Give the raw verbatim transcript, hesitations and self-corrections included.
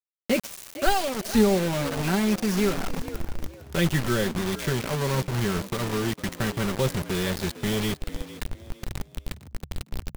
Excelsior nine to zero. Thank you, Greg. We will train everyone from here. Forever each we try and find a blessing for the Access community.